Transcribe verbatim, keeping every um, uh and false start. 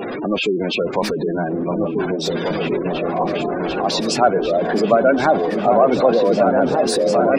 I'm not sure you're going to show profit doing that. I'm not sure you're going to show profit doing that. I should just have it, right? Because if I don't have it, I've either got it or I don't have it. So